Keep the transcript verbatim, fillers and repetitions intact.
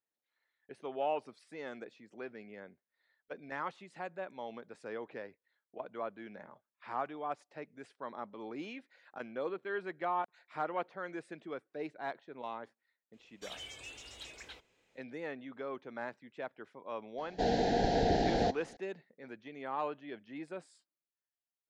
It's the walls of sin that she's living in. But now she's had that moment to say, okay, what do I do now? How do I take this from I believe, I know that there is a God, how do I turn this into a faith action life? And she does. And then you go to Matthew chapter one, who's listed in the genealogy of Jesus.